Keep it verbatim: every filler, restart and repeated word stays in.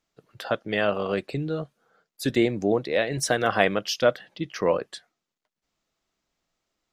und hat mehrere Kinder, zudem wohnt er in seiner Heimatstadt Detroit.